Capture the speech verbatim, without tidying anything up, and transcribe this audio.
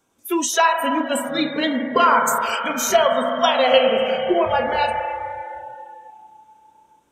Two shots and you can sleep in box. Them shells are splatter haters. Doing like mass.